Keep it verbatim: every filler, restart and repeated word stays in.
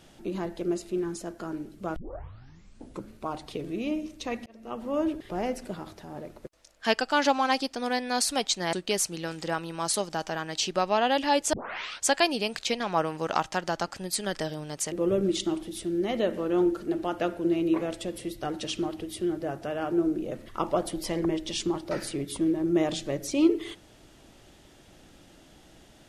Իհարկե մեզ ֆինանսական կպարգևի ճակերտավոր, բայց կհաղթահարենք։ Հայկական ժամանակի տնօրենն ասում է, չնայած ութ միլիոն դրամի մասով դատարանը չի բավարարել հայցը, սակայն իրենք չեն համարում, որ արդար դատաքննություն է տեղի ունեցել։ Բոլոր միջնորդությունները, որոնք նպատակ ունեն ի վերջո ցույց տալ ճշմարտությունը դատարանում եւ ապացուցել մեր ճշմարտացիությունը, մերժվեցին։